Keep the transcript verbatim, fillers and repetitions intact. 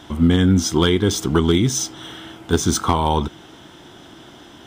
Min's latest release. This is called